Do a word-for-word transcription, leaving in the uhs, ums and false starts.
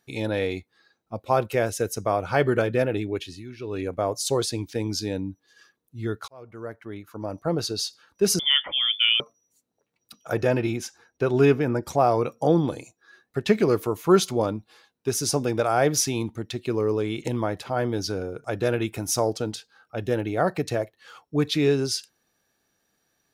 in a, a podcast that's about hybrid identity, which is usually about sourcing things in your cloud directory from on-premises. This is identities that live in the cloud only. Particular for first one, this is something that I've seen particularly in my time as an identity consultant, identity architect, which is